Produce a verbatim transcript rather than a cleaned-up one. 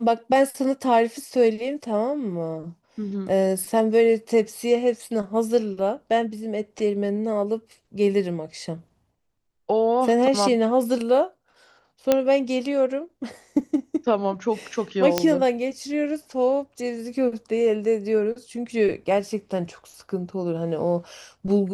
Bak ben sana tarifi söyleyeyim, tamam mı? Hı hı. Ee, sen böyle tepsiye hepsini hazırla. Ben bizim et değirmenini alıp gelirim akşam. Oh, Sen her tamam. şeyini hazırla. Sonra ben geliyorum. Tamam, çok çok iyi oldu. Makineden geçiriyoruz. Soğuk cevizli köfteyi elde ediyoruz. Çünkü gerçekten çok sıkıntı olur. Hani o bulgur